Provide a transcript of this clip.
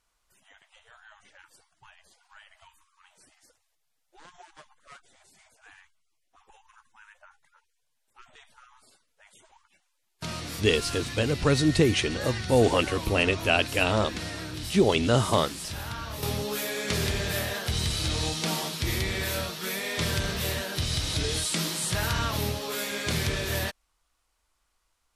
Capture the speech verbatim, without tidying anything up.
you to get your aero shafts in place and ready to go for the hunting season. Learn more about the products you see today on bow hunter planet dot com. I'm Dave Thomas. Thanks for watching. This has been a presentation of bow hunter planet dot com. Join the hunt.